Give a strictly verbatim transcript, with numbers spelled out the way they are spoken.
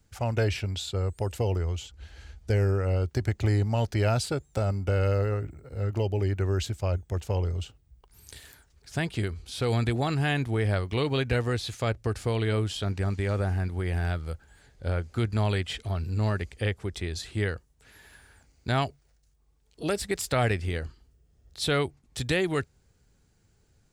foundations uh, portfolios. They're uh, typically multi-asset and uh, uh, globally diversified portfolios. Thank you. So on the one hand, we have globally diversified portfolios, and on the other hand, we have uh, good knowledge on Nordic equities here. Now, let's get started here. So today we're